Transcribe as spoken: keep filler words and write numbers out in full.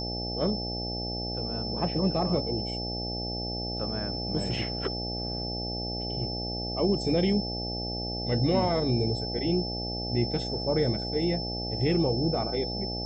تمام. تمام وحتى لو انت عارفه ما تقولوش. تمام بص ماشي. اول سيناريو، مجموعه من المسافرين بيكتشفوا قريه مخفيه غير موجوده على اي خريطه.